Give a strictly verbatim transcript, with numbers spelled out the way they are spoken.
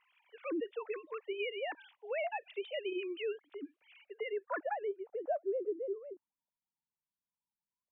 From the Tukamputi area, we artificially induced him. The report only is submitted in